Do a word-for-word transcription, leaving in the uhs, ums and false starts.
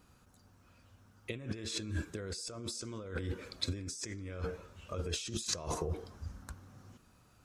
In addition, there is some similarity to the insignia of the Schutzstaffel.